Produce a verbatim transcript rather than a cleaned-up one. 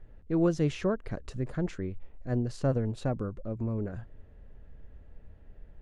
It was a shortcut to the country and the southern suburb of Mona.